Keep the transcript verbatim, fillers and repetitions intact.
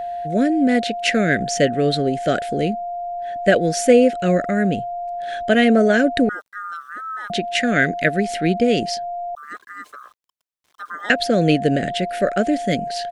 "One magic charm," said Rosalie thoughtfully, "that will save our army. But I am allowed to wear a magic charm every three days. Perhaps I'll need the magic for other things."